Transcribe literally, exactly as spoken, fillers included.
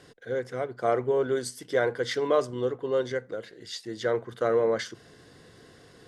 Evet abi, kargo, lojistik, yani kaçınılmaz bunları kullanacaklar. İşte can kurtarma amaçlı